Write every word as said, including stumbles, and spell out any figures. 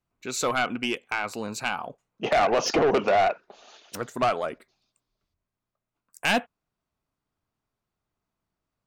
Just so happened to be Aslan's How. Yeah, let's go with that. That's what I like. At